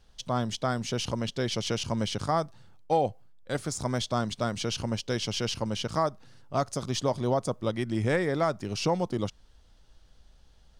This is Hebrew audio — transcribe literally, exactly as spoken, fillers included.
שתיים שתיים שש חמש תשע שש חמש אחת או אפס חמש שתיים שתיים שש חמש תשע שש חמש אחת, רק צריך לשלוח לי וואטסאפ, להגיד לי, היי אלעד, תרשום אותי.